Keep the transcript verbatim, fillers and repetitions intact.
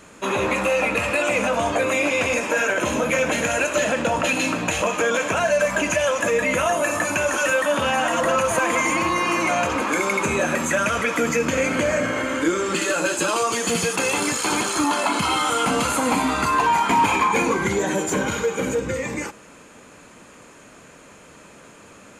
तुझे देंगे दिया है जहाँ भी तुझे देंगे तू आना सही दिया है जहाँ भी तुझे देंगे।